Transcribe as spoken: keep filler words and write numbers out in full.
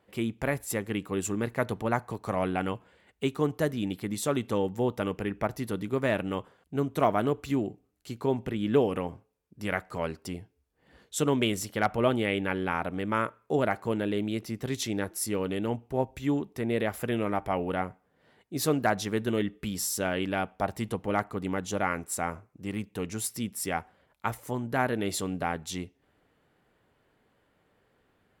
che i prezzi agricoli sul mercato polacco crollano e i contadini che di solito votano per il partito di governo non trovano più chi compri i loro di raccolti. Sono mesi che la Polonia è in allarme, ma ora con le mietitrici in azione non può più tenere a freno la paura. I sondaggi vedono il P I S, il partito polacco di maggioranza, diritto e giustizia, affondare nei sondaggi.